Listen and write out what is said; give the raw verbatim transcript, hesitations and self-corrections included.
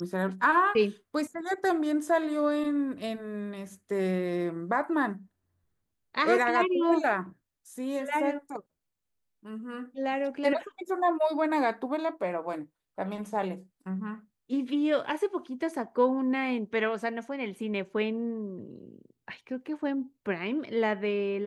Miserable. Ah, Sí. pues ella también salió en, en este Batman. Ah, Era claro, Gatúbela. Sí, claro, exacto. Ujú. claro, Que no claro. se me hizo una muy buena Gatúbela, pero bueno, también sale. Ujú. Y vio, hace poquito sacó una en, pero, o sea, no fue en el cine, fue en, ay, creo que fue en Prime, la de